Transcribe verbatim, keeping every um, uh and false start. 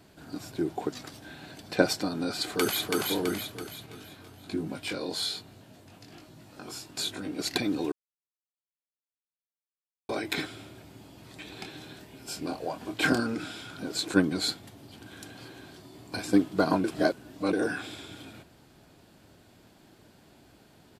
Let's do a quick test on this first, first, before we do much else. This string is tangled like it's not wanting to turn. That string is, I think, bound. It's got butter.